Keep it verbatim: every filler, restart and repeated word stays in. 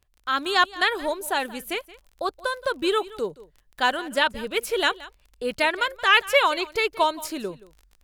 আমি আপনার হোম সার্ভিসে অত্যন্ত বিরক্ত কারণ যা ভেবেছিলাম এটার মান তার চেয়ে অনেকটাই কম ছিল।